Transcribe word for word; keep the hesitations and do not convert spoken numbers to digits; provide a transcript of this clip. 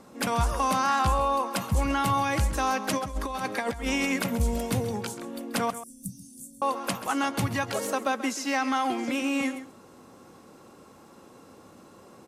Wao wao unaoita watu wako wa karibu, wanakuja kusababishia maumivu.